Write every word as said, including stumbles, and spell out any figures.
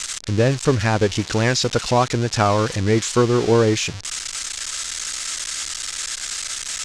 and then from habit he glanced at the clock in the tower and made further oration.